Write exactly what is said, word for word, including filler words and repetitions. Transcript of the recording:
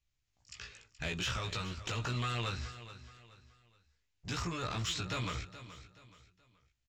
Hij beschouwt dan telkenmale de groene Amsterdammer